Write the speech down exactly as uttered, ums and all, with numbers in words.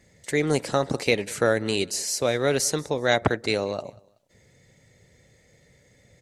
Extremely complicated for our needs, so I wrote a simple wrapper D L L.